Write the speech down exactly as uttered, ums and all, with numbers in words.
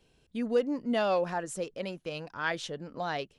You wouldn't know how to say anything I shouldn't like.